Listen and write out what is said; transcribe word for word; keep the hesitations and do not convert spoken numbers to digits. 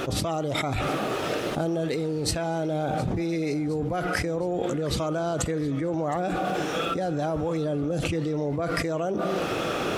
الصالحة أن الإنسان في يبكر لصلاة الجمعة يذهب إلى المسجد مبكرا